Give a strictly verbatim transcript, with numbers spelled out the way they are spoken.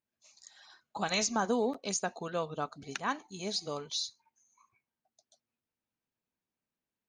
Quan és madur és de color groc brillant i és dolç.